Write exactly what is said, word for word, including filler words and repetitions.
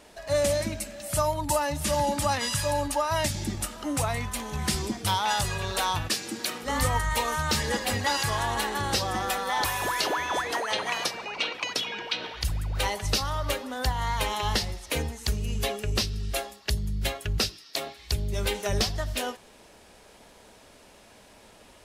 Hey, sound boy, sound boy, sound boy, why do you all lie? Rock us straight in a sound boy. As far as my eyes can see, there is a lot of love.